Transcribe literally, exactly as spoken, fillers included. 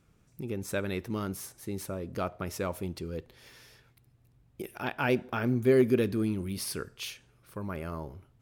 again, seven, eight months since I got myself into it. I, I, I'm very good at doing research for my own.